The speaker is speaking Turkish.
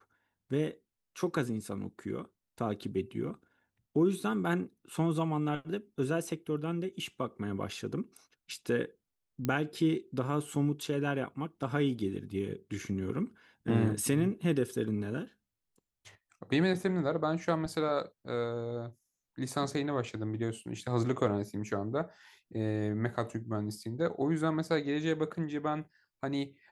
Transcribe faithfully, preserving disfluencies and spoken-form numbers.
ve çok az insan okuyor, takip ediyor. O yüzden ben son zamanlarda özel sektörden de iş bakmaya başladım. İşte belki daha somut şeyler yapmak daha iyi gelir diye düşünüyorum. Ee, Hmm. senin hedeflerin neler? Benim hedeflerim neler? Ben şu an mesela e, lisansa yeni başladım biliyorsun. İşte hazırlık öğrencisiyim şu anda. E, mekatronik mühendisliğinde. O yüzden mesela geleceğe bakınca ben hani